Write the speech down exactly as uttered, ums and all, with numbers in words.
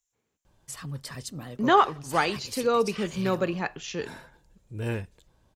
사무차 하지 말고. Not right to go because nobody ha- should. 네.